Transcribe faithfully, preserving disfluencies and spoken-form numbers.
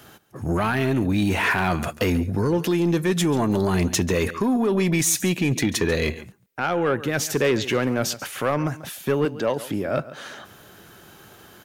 Ryan, we have a worldly individual on the line today. Who will we be speaking to today? Our guest today is joining us from Philadelphia.